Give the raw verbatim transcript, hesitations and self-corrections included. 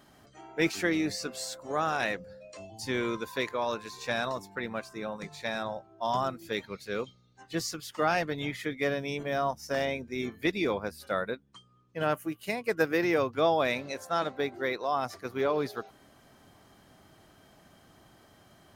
Make sure you subscribe to the Fakeologist channel. It's pretty much the only channel on FakeoTube. Just subscribe and you should get an email saying the video has started. You know, if we can't get the video going, it's not a big, great loss because we always record.